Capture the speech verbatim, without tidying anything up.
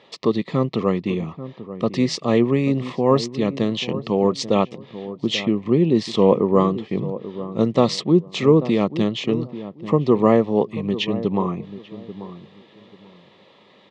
to the counter idea. That is, I reinforced the attention towards that which he really saw around him, and thus withdrew the attention from the rival image in the mind.